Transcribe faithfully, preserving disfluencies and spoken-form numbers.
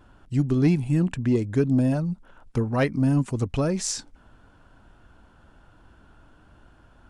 You believe him to be a good man, the right man for the place?